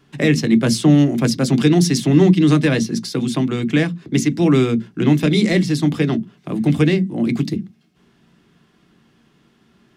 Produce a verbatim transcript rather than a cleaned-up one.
Elle, ça n'est pas son, enfin c'est pas son prénom, c'est son nom qui nous intéresse. Est-ce que ça vous semble clair? Mais c'est pour le, le nom de famille. Elle, c'est son prénom. Enfin, vous comprenez? Bon, écoutez.